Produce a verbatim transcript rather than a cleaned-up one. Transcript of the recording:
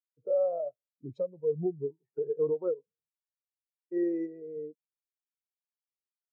está luchando por el mundo este, europeo. Eh,